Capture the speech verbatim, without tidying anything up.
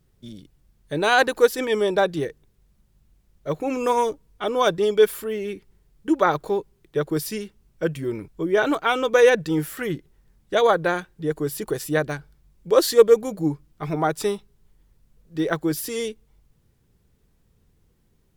yi. Ɛna ade kosi memenda de ahum no ano ɔden befiri du baako de kosi aduonu. Owia no ano bɛyɛ den firi yawada de kosi kwasiada. Bosuo begugu ahomaten de akosi